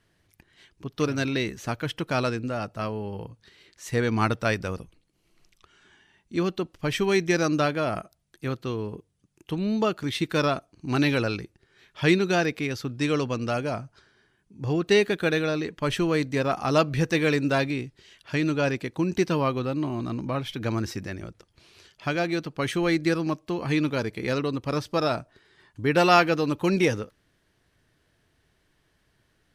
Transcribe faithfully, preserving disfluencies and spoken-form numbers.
ಪುತ್ತೂರಿನಲ್ಲಿ ಸಾಕಷ್ಟು ಕಾಲದಿಂದ ತಾವು ಸೇವೆ ಮಾಡುತ್ತಾ ಇದ್ದವರು. ಇವತ್ತು ಪಶುವೈದ್ಯರಂದಾಗ ಇವತ್ತು ತುಂಬ ಕೃಷಿಕರ ಮನೆಗಳಲ್ಲಿ ಹೈನುಗಾರಿಕೆಯ ಸುದ್ದಿಗಳು ಬಂದಾಗ ಬಹುತೇಕ ಕಡೆಗಳಲ್ಲಿ ಪಶುವೈದ್ಯರ ಅಲಭ್ಯತೆಗಳಿಂದಾಗಿ ಹೈನುಗಾರಿಕೆ ಕುಂಠಿತವಾಗುವುದನ್ನು ನಾನು ಭಾಳಷ್ಟು ಗಮನಿಸಿದ್ದೇನೆ ಇವತ್ತು. ಹಾಗಾಗಿ ಇವತ್ತು ಪಶುವೈದ್ಯರು ಮತ್ತು ಹೈನುಗಾರಿಕೆ ಎರಡೊಂದು ಪರಸ್ಪರ ಬಿಡಲಾಗದ ಒಂದು ಕೊಂಡಿ ಅದು.